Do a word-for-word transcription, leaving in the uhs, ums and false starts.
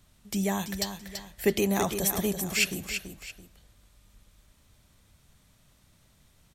Die Jagd, für den er auch das Drehbuch schrieb.